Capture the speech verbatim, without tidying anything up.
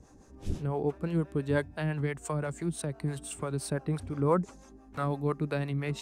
Now open your project and wait for a few seconds for the settings to load. Now go to the animation